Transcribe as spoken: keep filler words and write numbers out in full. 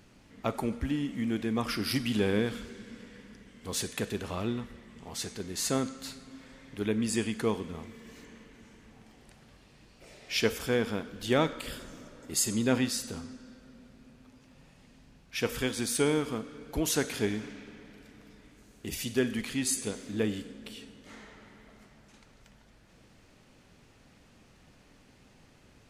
accomplit une démarche jubilaire dans cette cathédrale, en cette année sainte de la miséricorde. Chers frères diacres et séminaristes, chers frères et sœurs consacrés et fidèles du Christ laïcs,